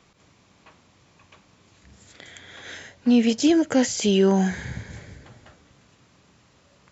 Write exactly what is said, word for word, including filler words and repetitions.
невидимка сью